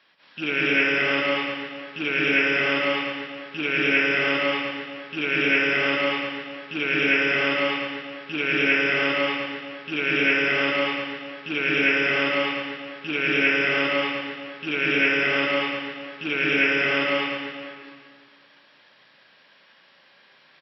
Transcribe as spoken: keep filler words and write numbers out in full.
Yeah, yeah, yeah, yeah, yeah, yeah, yeah, yeah, yeah, yeah, yeah.